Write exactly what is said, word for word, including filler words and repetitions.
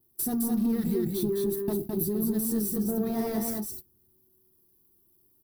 Someone here who hears, I presume this is the boy I asked.